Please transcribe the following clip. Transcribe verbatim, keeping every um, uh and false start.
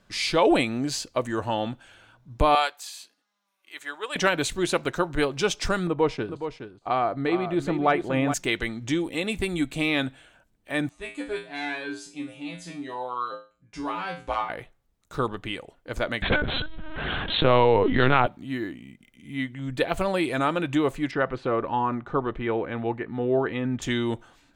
showings of your home, but if you're really trying to spruce up the curb appeal, just trim the bushes. The bushes. Uh, maybe uh, do some maybe light do some landscaping. Light. Do anything you can, and think of it as enhancing your drive-by curb appeal, if that makes sense. So you're not you you, you definitely, and I'm going to do a future episode on curb appeal, and we'll get more into